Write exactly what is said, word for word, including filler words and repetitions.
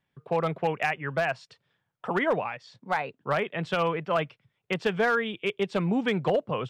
quote unquote at your best career wise. Right. Right. And so it's like, it's a very, it's a moving goalpost